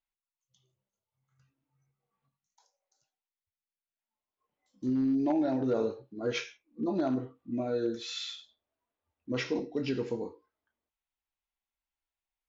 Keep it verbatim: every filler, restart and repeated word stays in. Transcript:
Não lembro dela, mas não lembro, mas mas co- co- diga, por favor.